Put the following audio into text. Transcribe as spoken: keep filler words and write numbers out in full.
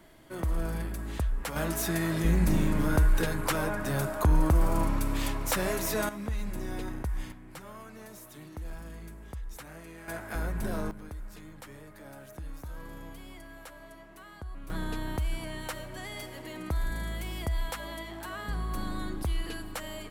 Пальцы лениво так гладят курок. Целься в меня, но не стреляй. Зная, отдал бы тебе каждый вздох.